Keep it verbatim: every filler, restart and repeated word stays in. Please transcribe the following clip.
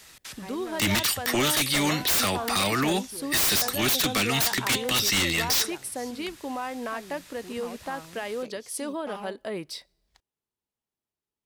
Die Metropolregion São Paulo ist das größte Ballungsgebiet Brasiliens. Sanjeev Kumar नाटक प्रतियोगिताक प्रायोजक सेहो रहल अछि।